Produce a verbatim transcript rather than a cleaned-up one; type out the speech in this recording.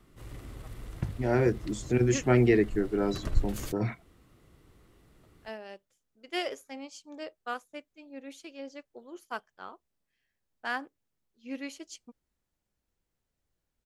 Ya evet, üstüne düşmen gerekiyor birazcık sonuçta. Evet. Bir de senin şimdi bahsettiğin yürüyüşe gelecek olursak da ben yürüyüşe çıkmak